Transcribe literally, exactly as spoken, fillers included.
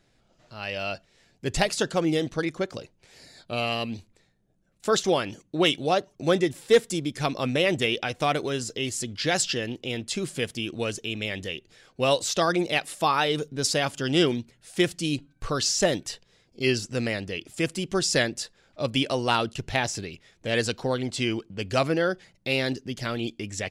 I uh, the texts are coming in pretty quickly. Um, first one, wait, what? When did fifty become a mandate? I thought it was a suggestion and two fifty was a mandate. Well, starting at five this afternoon, fifty percent is the mandate. fifty percent of the allowed capacity. That is according to the governor and the county executive.